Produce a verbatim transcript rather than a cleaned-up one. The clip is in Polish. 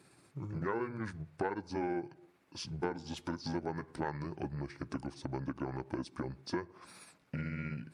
Miałem już bardzo, bardzo sprecyzowane plany odnośnie tego, w co będę grał na P S pięć i